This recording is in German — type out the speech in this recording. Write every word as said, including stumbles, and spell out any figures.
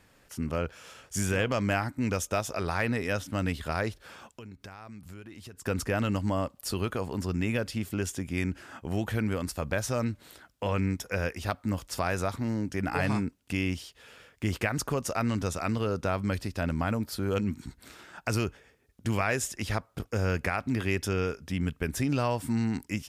weil sie selber merken, dass das alleine erstmal nicht reicht. Und da würde ich jetzt ganz gerne nochmal zurück auf unsere Negativliste gehen. Wo können wir uns verbessern? Und äh, ich habe noch zwei Sachen. Den Oha. einen gehe ich, gehe ich ganz kurz an und das andere, da möchte ich deine Meinung zu hören. Also du weißt, ich habe äh, Gartengeräte, die mit Benzin laufen. Ich